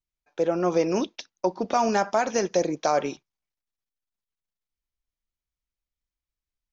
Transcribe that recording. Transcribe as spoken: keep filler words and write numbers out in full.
però no venut ocupa una part del territori.